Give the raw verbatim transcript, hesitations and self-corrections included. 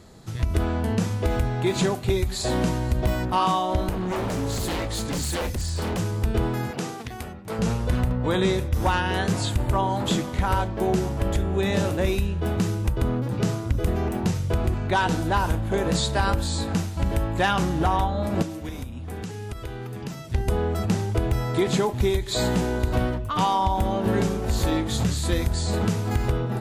Get your kicks on Route sixty-six. Well, it winds from Chicago to L A. Got a lot of pretty stops down along the way. Get your kicks on Route sixty-six.